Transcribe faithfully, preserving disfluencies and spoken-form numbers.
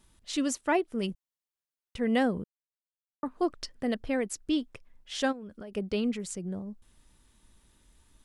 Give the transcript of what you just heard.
She was frightfully. Her nose, more hooked than a parrot's beak, shone like a danger signal.